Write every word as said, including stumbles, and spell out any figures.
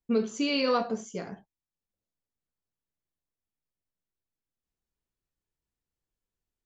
Me apetecia ir lá passear.